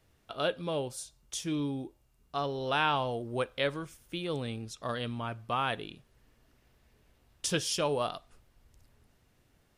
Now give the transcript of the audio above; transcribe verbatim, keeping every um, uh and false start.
utmost to allow whatever feelings are in my body to show up.